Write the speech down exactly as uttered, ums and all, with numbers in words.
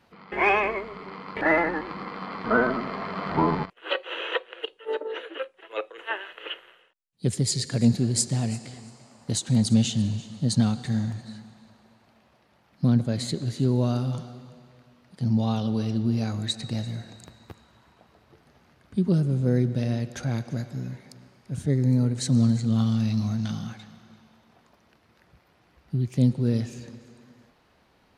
If this is cutting through the static, this transmission is Nocturne. Mind if I sit with you a while? We can while away the wee hours together. People have a very bad track record of figuring out if someone is lying or not. You would think with